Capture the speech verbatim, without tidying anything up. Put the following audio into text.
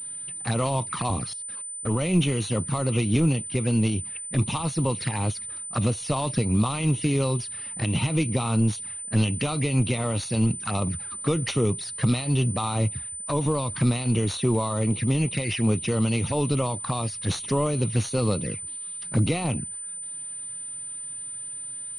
at all costs. The Rangers are part of a unit given the impossible task of assaulting minefields and heavy guns and a dug-in garrison of good troops commanded by overall commanders who are in communication with Germany, hold at all costs, destroy the facility. Again,